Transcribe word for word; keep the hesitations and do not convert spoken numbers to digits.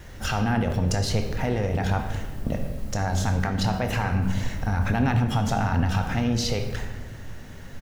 คราวหน้าเดี๋ยวผมจะเช็คให้เลยนะครับเดี๋ยวจะสั่งกำชับไปทางพนักงานทำความสะอาดนะครับให้เช็ค